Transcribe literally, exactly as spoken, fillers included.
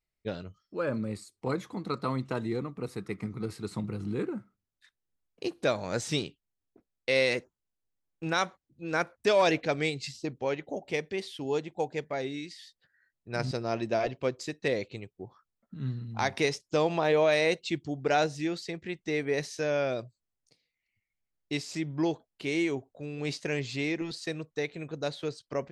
Engano. Ué, mas pode contratar um italiano pra ser técnico da seleção brasileira? Então, assim, é, na, na teoricamente, você pode, qualquer pessoa de qualquer país, nacionalidade, pode ser técnico. A Hum, questão maior é, tipo, o Brasil sempre teve essa, esse bloqueio com o estrangeiro sendo técnico das suas próprias